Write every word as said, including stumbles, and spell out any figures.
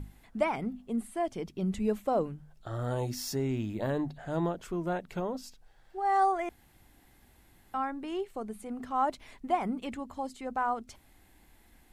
Then insert it into your phone. I see. And how much will that cost? Well, it's R M B for the SIM card. Then it will cost you about